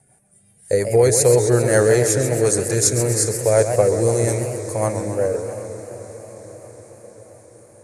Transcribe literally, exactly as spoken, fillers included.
A voiceover narration was additionally supplied by William Conrad.